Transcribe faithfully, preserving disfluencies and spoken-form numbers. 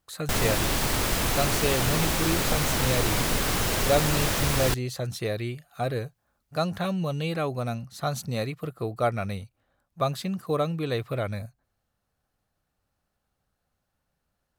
सानसेयारि, गांसे मणिपुरी सानस्नियारि, गांनै इंराजि सानसेयारि आरो गांथाम मोन्नै राव गोनां सानस्नियारिफोरखौ गारनानै बांसिन खौरां बिलाइफोरानो